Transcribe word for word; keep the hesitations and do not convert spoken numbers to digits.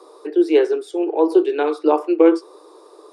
enthusiasm soon also denounced Laufenberg's